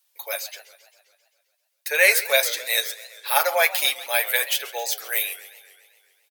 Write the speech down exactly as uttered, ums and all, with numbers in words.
question. Today's question is, how do I keep my vegetables green?